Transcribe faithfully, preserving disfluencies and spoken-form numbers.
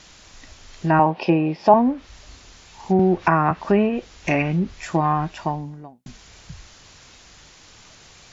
Lau Khe Song, Hu A Khuê and Chua Chong Long.